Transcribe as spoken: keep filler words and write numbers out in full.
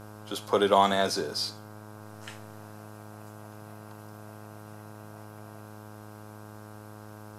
just put it on as is.